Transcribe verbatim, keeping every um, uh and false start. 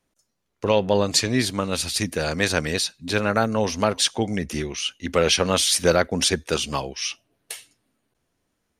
Però el valencianisme necessita, a més a més, generar nous marcs cognitius, i per això necessitarà conceptes nous.